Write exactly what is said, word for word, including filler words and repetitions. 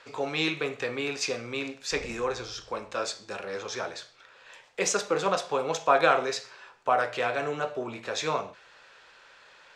cinco mil, veinte mil, cien mil seguidores en sus cuentas de redes sociales. Estas personas podemos pagarles para que hagan una publicación.